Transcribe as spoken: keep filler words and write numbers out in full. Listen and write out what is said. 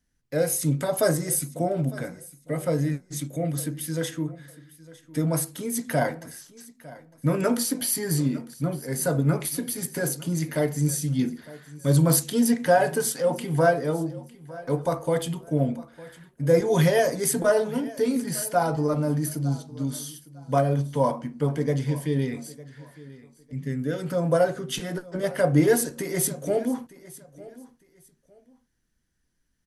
É assim, para fazer esse combo, cara, para fazer esse combo, você precisa, acho que, ter umas quinze cartas. Não, não que você precise, não, é, sabe, não que você precise ter as quinze cartas em seguida, mas umas quinze cartas é o que vale, é o, é o pacote do combo. E daí o ré, e esse baralho não tem listado lá na lista dos, dos baralhos top para eu pegar de referência. Entendeu? Então, é um baralho que eu tirei da minha cabeça. Tem esse combo.